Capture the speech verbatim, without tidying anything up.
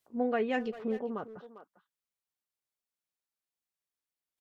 뭔가 이야기 궁금하다.